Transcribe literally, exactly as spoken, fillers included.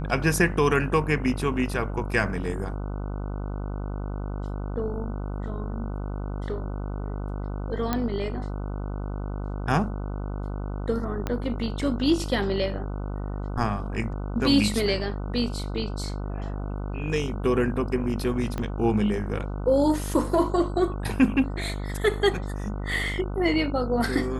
अब जैसे टोरंटो के बीचों बीच आपको क्या मिलेगा? तो रॉन तो रॉन मिलेगा। हाँ, टोरंटो के बीचों बीच क्या मिलेगा? हाँ, एकदम बीच बीच में। मिलेगा। बीच बीच नहीं, टोरंटो के बीचों बीच में ओ मिलेगा। ओफ अरे भगवान। तो